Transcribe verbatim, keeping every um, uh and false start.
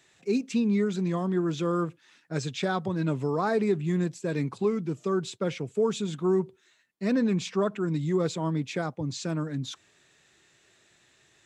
eighteen years in the Army Reserve as a chaplain in a variety of units that include the third Special Forces Group, and an instructor in the U S Army Chaplain Center and School.